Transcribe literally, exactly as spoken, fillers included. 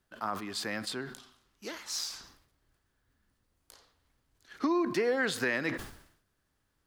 Obvious answer, yes. Who dares then